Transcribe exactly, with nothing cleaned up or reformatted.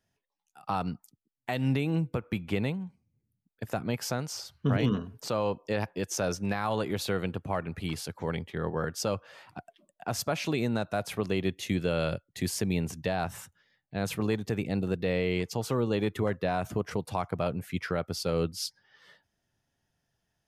um, ending but beginning, if that makes sense, right? Mm-hmm. So it, it says, now let your servant depart in peace according to your word. So especially in that that's related to the to Simeon's death, and it's related to the end of the day. It's also related to our death, which we'll talk about in future episodes.